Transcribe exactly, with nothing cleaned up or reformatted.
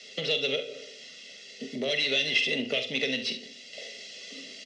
of the body vanished in cosmic energy.